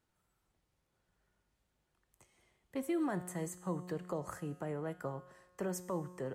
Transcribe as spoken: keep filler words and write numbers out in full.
Beth yw mantais powdr golchi biolegol dros bowdr